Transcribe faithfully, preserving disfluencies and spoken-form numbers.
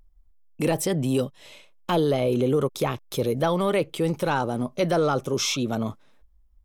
Grazie a Dio, a lei le loro chiacchiere da un orecchio entravano e dall'altro uscivano.